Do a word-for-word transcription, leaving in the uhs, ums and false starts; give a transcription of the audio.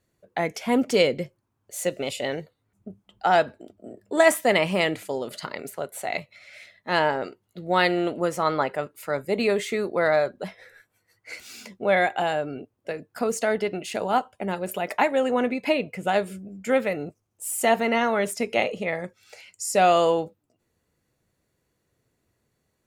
attempted submission uh, less than a handful of times, let's say. Um, one was on like a for a video shoot where a where um, the co-star didn't show up, and I was like, I really want to be paid because I've driven seven hours to get here. So